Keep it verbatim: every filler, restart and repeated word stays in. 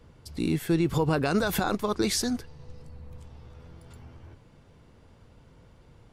Die für die Propaganda verantwortlich sind?